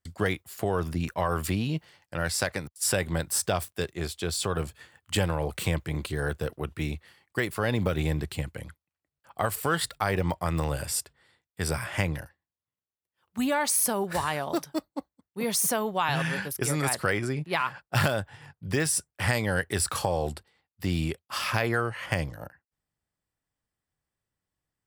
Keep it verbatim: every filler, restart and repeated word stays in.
great for the R V. And our second segment, stuff that is just sort of general camping gear that would be great for anybody into camping. Our first item on the list is a hanger. We are so wild. We are so wild with this. Isn't this crazy? Yeah. Uh, this hanger is called the Higher Hanger.